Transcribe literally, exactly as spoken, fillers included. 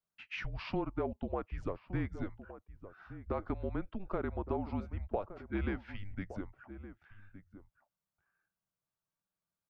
și ușor de automatizat. De exemplu, dacă în momentul în care mă dau jos din pat, elev fiind, de exemplu,